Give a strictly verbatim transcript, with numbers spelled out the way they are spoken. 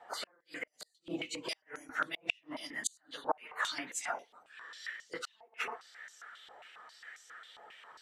clergy that's needed to gather information and then send the right kind of help. The type